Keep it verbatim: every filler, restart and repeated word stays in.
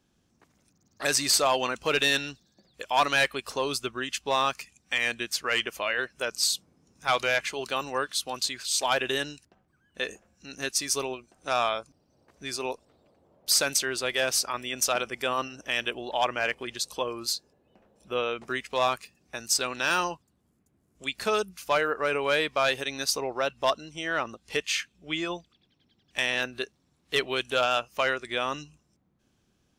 As you saw, when I put it in, it automatically closed the breech block, and it's ready to fire. That's how the actual gun works. Once you slide it in, it hits these little, uh, these little sensors, I guess, on the inside of the gun, and it will automatically just close the breech block. And so now, we could fire it right away by hitting this little red button here on the pitch wheel, and it would uh, fire the gun.